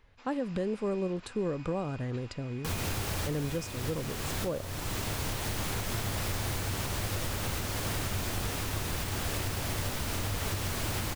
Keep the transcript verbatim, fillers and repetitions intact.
I have been for a little tour abroad, I may tell you, and am just a little bit spoiled.